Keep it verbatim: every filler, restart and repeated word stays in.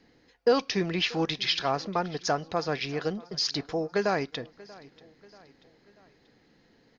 Irrtümlich wurde die Straßenbahn mitsamt Passagieren ins Depot geleitet.